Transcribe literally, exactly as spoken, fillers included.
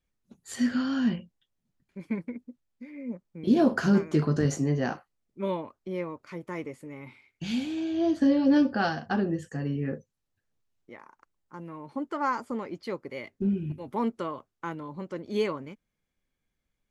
すごい。うん、家を買うっていうことですね、じゃあ。もう家を買いたいですね。ええ、それはなんかあるんですか、理由。いや、あの、本当はそのいちおくでうん。もうボンと、あの、本当に家をね、